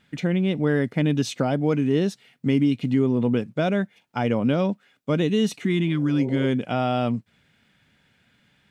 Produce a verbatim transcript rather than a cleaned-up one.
turning it where it kind of describe what it is. Maybe it could do a little bit better. I don't know, but it is creating a really good, um,